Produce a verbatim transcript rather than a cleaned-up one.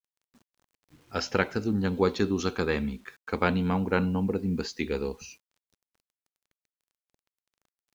Es tracta d'un llenguatge d'ús acadèmic, que va animar un gran nombre d'investigadors.